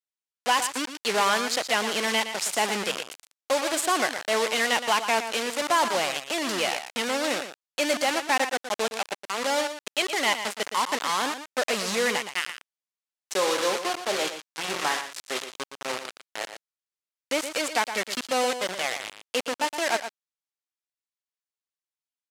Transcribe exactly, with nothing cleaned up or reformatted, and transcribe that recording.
Last week, Iran shut down the internet for seven days. Over the summer, there were internet blackouts in Zimbabwe, India, Cameroon. In the Democratic Republic of the Congo, the internet has been off and on for a year and a half. So it over for like three months. This is Doctor Chico Rendere, a professor of